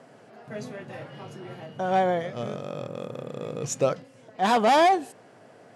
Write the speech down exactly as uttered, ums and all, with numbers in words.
First word that pops in your head. Uh, wait, wait. Uh, stuck. It has legs?